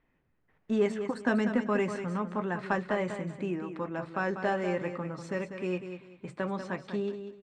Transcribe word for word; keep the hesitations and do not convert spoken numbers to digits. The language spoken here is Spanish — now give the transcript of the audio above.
Y es justamente por eso, ¿no? Por la falta de sentido, por la falta de reconocer que estamos aquí